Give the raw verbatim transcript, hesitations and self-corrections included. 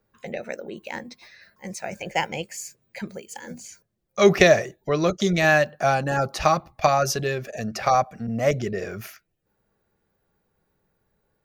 happened over the weekend. And so I think that makes complete sense. Okay. We're looking at uh, now top positive and top negative